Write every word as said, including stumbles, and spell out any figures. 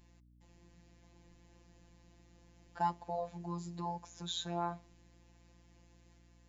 Каков госдолг США?